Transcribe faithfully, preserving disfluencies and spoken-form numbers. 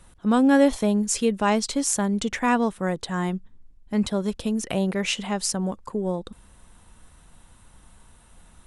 Among other things, he advised his son to travel for a time, until the king's anger should have somewhat cooled.